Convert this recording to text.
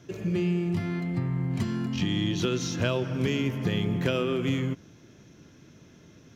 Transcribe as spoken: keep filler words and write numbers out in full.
with me. Jesus, help me think of you.